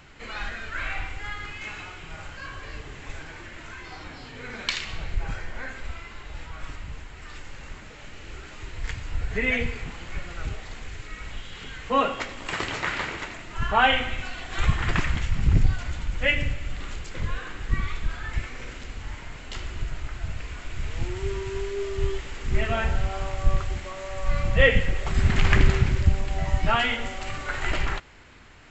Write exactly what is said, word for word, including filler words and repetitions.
Three, four, five, six, seven, eight, nine.